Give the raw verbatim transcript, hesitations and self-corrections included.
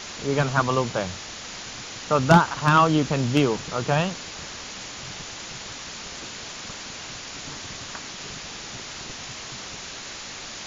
You can have a look there. So that's how you can view, okay?